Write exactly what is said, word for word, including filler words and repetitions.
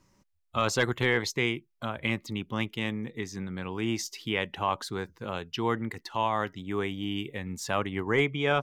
Uh, Secretary of State uh, Antony Blinken is in the Middle East. He had talks with uh, Jordan, Qatar, the U A E, and Saudi Arabia.